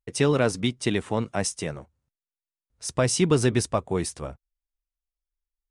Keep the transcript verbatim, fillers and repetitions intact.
Хотел разбить телефон о стену. Спасибо за беспокойство.